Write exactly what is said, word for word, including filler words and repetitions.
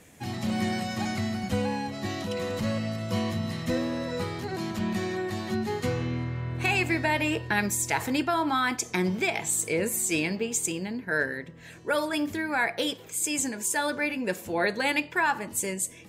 Hey everybody, I'm Stephanie Beaumont, and this is C N B Seen and Heard. Rolling through our eighth season of celebrating the four Atlantic provinces,